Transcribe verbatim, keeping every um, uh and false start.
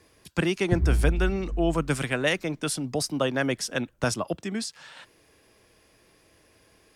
besprekingen te vinden over de vergelijking tussen Boston Dynamics en Tesla Optimus.